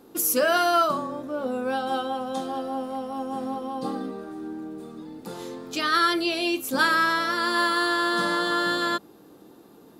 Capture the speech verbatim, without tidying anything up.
Sober up. John Yates live.